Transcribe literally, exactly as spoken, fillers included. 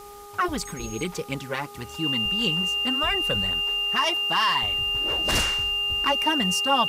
I was created to interact with human beings and learn from them. High five! I come installed